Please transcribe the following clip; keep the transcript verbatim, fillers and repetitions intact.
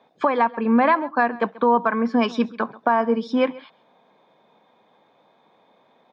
Fue la primera mujer que obtuvo permiso en Egipto para dirigir